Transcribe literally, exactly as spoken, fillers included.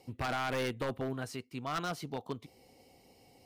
imparare dopo una settimana si può continuare